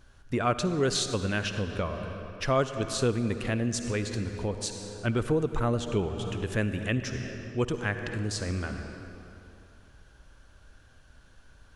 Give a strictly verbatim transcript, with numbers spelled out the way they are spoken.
The artillerists of the National Guard, charged with serving the cannons placed in the courts and before the palace doors to defend the entry, were to act in the same manner.